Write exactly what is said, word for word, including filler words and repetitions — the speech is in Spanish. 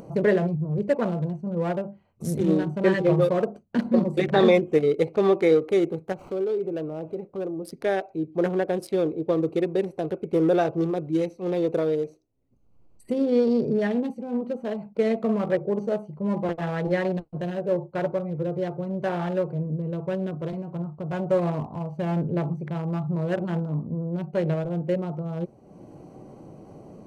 Siempre lo mismo, ¿viste? Cuando tenés un lugar, una Sí, te zona de entiendo confort musical. completamente. Es como que, ok, tú estás solo y de la nada quieres poner música y pones una canción y cuando quieres ver están repitiendo las mismas diez una y otra vez. Sí, y a mí me sirve mucho, ¿sabes qué? Como recurso así como para variar y no tener que buscar por mi propia cuenta algo que, de lo cual no, por ahí no conozco tanto, o sea, la música más moderna, no, no estoy la verdad en tema todavía.